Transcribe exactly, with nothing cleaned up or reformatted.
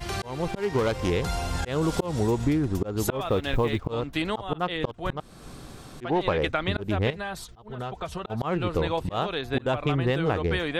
কৰ্মচাৰীগৰাকীয়ে তেওঁলোকৰ মুৰব্বীৰ যোগাযোগৰ তথ্যৰ বিষয়ত আপোনাক তৎক্ষণাত দিব পাৰে যদিহে আপোনাক অমাৰ্জিত বা উদাসীন যেন লাগে।